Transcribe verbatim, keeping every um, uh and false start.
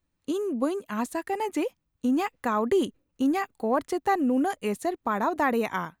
ᱤᱧ ᱵᱟᱹᱧ ᱟᱸᱥ ᱟᱠᱟᱱᱟ ᱡᱮ ᱤᱧᱟᱹᱜ ᱠᱟᱹᱣᱰᱤ ᱤᱧᱟᱹᱜ ᱠᱚᱨ ᱪᱮᱛᱟᱱ ᱱᱩᱱᱟᱹᱜ ᱮᱥᱮᱨ ᱯᱟᱲᱟᱣ ᱫᱟᱲᱮᱭᱟᱜᱼᱟ ᱾